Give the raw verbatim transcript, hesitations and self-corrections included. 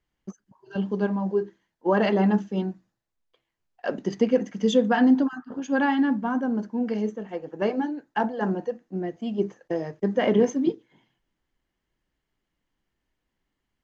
الخضار موجود. ورق العنب فين؟ بتفتكر تكتشف بقى ان انتوا ما عندكوش ورق عنب بعد ما تكون جهزت الحاجه. فدايما قبل ما تب... ما تيجي ت- آه، تبدا الريسبي